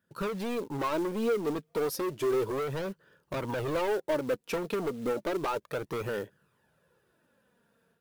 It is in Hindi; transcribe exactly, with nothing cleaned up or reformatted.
मुखर्जी मानवीय निमित्तों से जुड़े हुए हैं और महिलाओं और बच्चों के मुद्दों पर बात करते हैं।